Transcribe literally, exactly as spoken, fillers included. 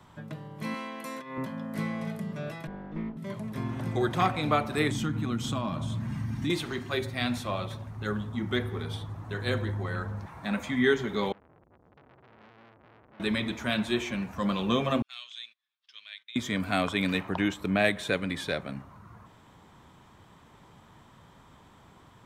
What we're talking about today is circular saws. These have replaced hand saws. They're ubiquitous. They're everywhere. And a few years ago, they made the transition from an aluminum housing to a magnesium housing, and they produced the Mag seventy-seven.